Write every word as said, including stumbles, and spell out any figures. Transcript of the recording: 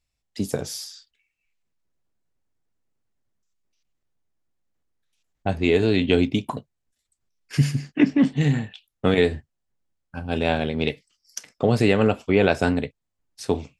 quizás. Así es, soy yo y tico. No, mire, hágale, hágale, mire. ¿Cómo se llama la fobia a la sangre? Su